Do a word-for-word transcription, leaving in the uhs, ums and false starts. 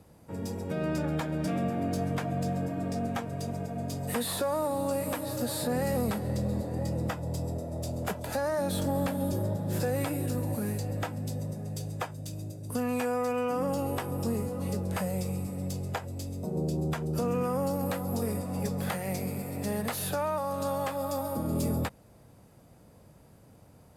It's always the same. The past won't fade away when you're alone with your pain, alone with your pain, and it's all on you.